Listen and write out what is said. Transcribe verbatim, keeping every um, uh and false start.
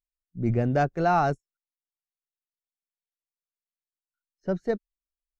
began the class. सबसे